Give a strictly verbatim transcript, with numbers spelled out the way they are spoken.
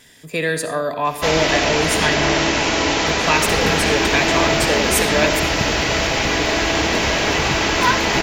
Applicators are awful. I always find them the plastic ones you attach on to cigarettes.